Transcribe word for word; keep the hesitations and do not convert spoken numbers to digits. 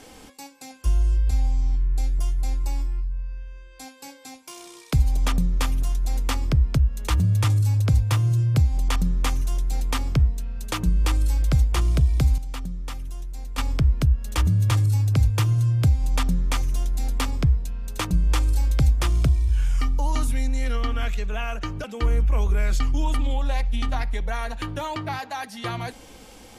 Quebrada, dando em progresso. Os moleque da quebrada tão cada dia mais.